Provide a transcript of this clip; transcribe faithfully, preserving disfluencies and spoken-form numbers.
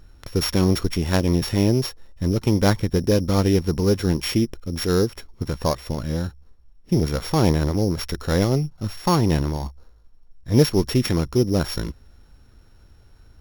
the stones which he had in his hands, and looking back at the dead body of the belligerent sheep, observed, with a thoughtful air, "He was a fine animal, Mister Crayon, a fine animal, and this will teach him a good lesson."